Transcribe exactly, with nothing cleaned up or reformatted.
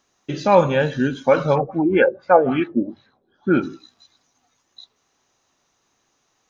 少年时传承父业，善于卜筮。